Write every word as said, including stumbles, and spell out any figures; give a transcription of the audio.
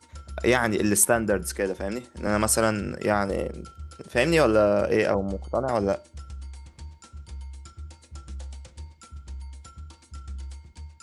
يعني الستاندردز كده، فاهمني ان انا مثلا يعني، فاهمني ولا ايه، او مقتنع ولا لا؟